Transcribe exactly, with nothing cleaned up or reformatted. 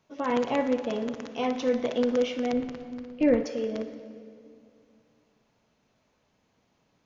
"Buying everything," answered the Englishman, irritated.